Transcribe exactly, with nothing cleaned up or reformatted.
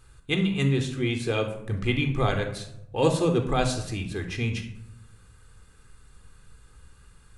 In industries of competing products, also the processes are changing.